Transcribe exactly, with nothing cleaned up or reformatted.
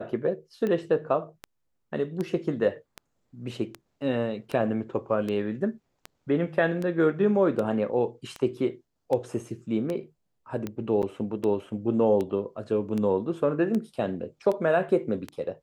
takip et, süreçte kal. Hani bu şekilde bir şey e, kendimi toparlayabildim. Benim kendimde gördüğüm oydu. Hani o işteki obsesifliğimi, hadi bu da olsun, bu da olsun, bu ne oldu, acaba bu ne oldu? Sonra dedim ki kendime, çok merak etme bir kere.